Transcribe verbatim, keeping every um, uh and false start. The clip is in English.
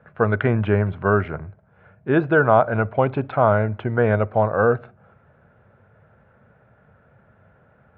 from the King James Version. Is there not an appointed time to man upon earth?